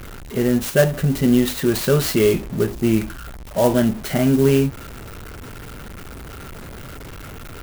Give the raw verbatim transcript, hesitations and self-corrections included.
it instead continues to associate with the Ollantangli